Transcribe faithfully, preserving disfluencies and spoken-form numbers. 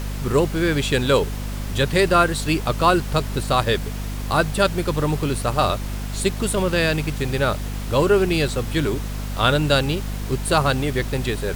Ropeway విషయంలో జథేదార్ శ్రీ అకాల్ తఖ్త్ సాహెబ్, ఆధ్యాత్మిక ప్రముఖులు సహా సిక్కు సముదాయానికి చెందిన గౌరవనీయ సభ్యులు ఆనందాన్ని, ఉత్సాహాన్ని వ్యక్తం చేశారు.